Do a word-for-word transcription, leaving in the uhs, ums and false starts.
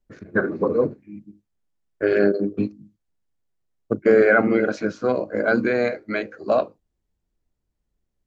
¿De acuerdo? Eh, porque era muy gracioso, era el de Make Love.